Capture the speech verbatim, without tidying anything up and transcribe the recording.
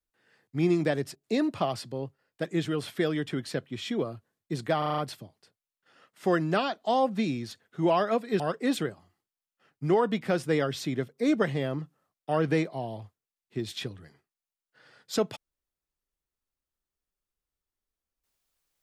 meaning that it's impossible that Israel's failure to accept Yeshua is God's fault. For not all these who are of Israel are Israel, nor because they are seed of Abraham are they all his children. So